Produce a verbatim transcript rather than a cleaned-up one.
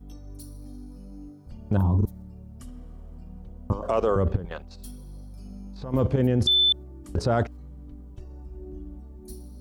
Now, there are other opinions. Some opinions, it's actually